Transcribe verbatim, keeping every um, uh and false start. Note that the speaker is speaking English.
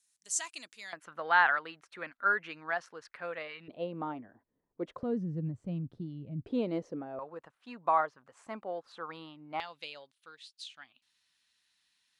The second appearance of the latter leads to an urging restless coda in A minor, which closes in the same key and pianissimo with a few bars of the simple, serene, now veiled first string.